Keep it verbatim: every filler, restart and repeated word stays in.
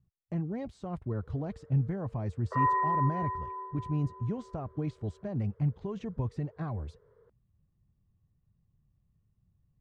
And Ramp software collects and verifies receipts automatically, which means you'll stop wasteful spending and close your books in hours